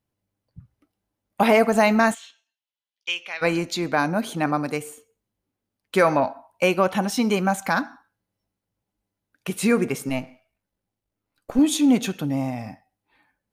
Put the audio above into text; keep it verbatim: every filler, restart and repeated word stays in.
おはようございます。英会話 YouTuber のひなまむです。今日も英語を楽しんでいますか？月曜日ですね。今週ね、ちょっとね、